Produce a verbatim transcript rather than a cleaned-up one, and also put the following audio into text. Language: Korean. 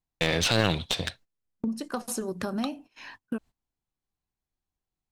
네, 사냥 못해. 먹지값을 못하네?